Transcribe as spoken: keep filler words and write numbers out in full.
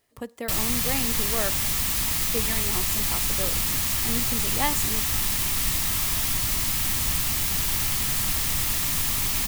put their own brain to work figuring out some possibilities. And you can say yes, and